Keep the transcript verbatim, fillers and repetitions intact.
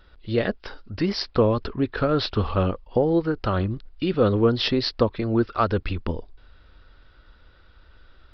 Yet this thought recurs to her all the time, even when she is talking with other people.